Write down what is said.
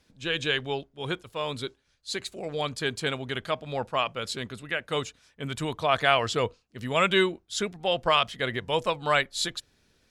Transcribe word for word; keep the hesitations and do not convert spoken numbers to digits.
J J, we'll we'll hit the phones at six four one, one zero one zero, and we'll get a couple more prop bets in because we got Coach in the two o'clock hour. So if you want to do Super Bowl props, you got to get both of them right. Six